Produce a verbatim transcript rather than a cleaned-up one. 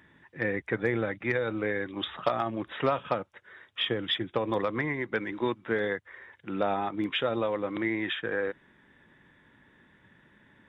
כדי להגיע לנוסחה מוצלחת של שלטון עולמי, בניגוד לממשל העולמי ש...